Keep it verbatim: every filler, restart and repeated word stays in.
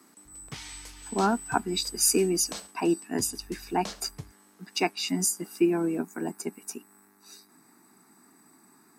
Fual published a series of papers that reflect objections to the theory of relativity.